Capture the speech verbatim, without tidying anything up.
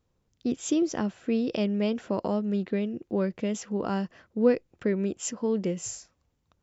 its schemes are free and meant for all migrant workers who are Work Permit holders